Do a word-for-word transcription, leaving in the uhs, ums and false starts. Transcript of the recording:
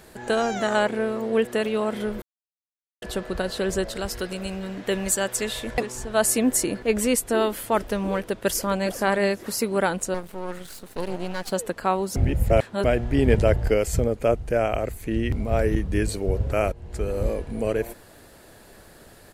Dar ulterior a început acel zece la sută din indemnizație și se va simți. Există foarte multe persoane care cu siguranță vor suferi din această cauză. Mai bine dacă sănătatea ar fi mai dezvoltată, mă refer